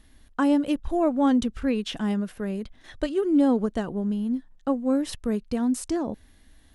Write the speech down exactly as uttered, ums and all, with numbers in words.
I am a poor one to preach, I am afraid, but you know what that will mean. A worse breakdown still.